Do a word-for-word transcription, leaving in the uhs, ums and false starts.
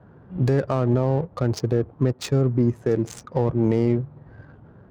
They are now considered mature B cells or naive